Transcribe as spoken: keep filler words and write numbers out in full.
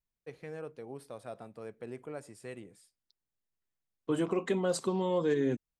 ¿De género te gusta? O sea, tanto de películas y series. Pues yo creo que más como de